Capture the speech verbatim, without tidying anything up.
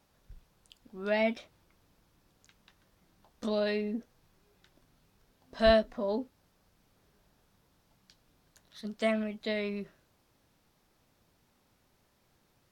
red, blue, purple. So then we do